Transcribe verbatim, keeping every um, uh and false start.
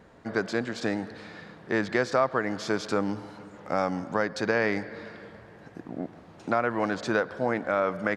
That's interesting is guest operating system, um, right today, not everyone is to that point of making